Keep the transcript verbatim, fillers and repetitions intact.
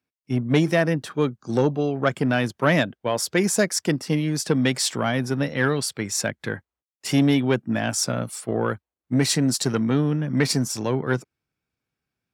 He made that into a global recognized brand, while SpaceX continues to make strides in the aerospace sector, teaming with NASA for missions to the moon, missions to low Earth